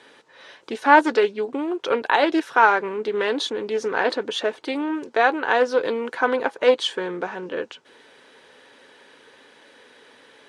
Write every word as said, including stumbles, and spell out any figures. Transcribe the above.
Die Phase der Jugend und all die Fragen, die Menschen in diesem Alter beschäftigen, werden also in Coming-of-Age-Filmen behandelt.